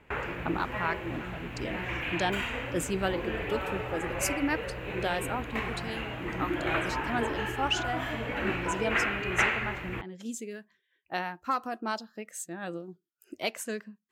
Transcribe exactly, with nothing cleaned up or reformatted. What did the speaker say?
am Abhaken und validieren. Und dann das jeweilige Produkt wird quasi dazu gemappt und da ist auch die Hotel und auch da. Also kann man sich irgendwie vorstellen, also wir haben es mit dem so gemacht, wir haben eine riesige äh, PowerPoint-Matrix, ja, also Excel